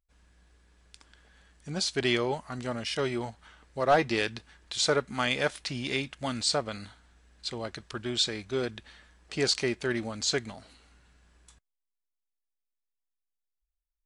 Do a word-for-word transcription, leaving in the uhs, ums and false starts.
In this video I'm going to show you what I did to set up my F T eight one seven so I could produce a good P S K thirty-one signal.